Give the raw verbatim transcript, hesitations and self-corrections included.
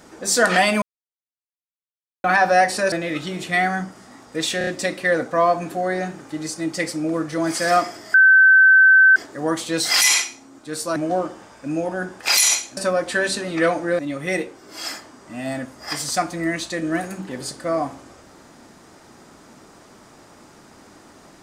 This is our manual. If you don't have access, you need a huge hammer. This should take care of the problem for you. If you just need to take some mortar joints out, it works just just like more the mortar. It's electricity. You don't really, and you'll hit it. And if this is something you're interested in renting, give us a call.